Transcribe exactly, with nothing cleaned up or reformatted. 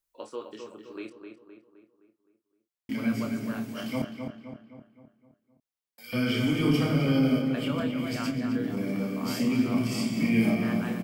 Also, issue with the police. What is that? I feel like we got under the line.